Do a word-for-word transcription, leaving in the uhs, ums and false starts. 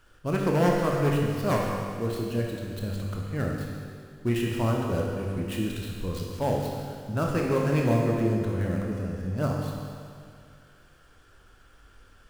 But if the law of propagation itself were subjected to the test of coherence, we should find that if we choose to suppose it false, nothing will any longer be incoherent with anything else.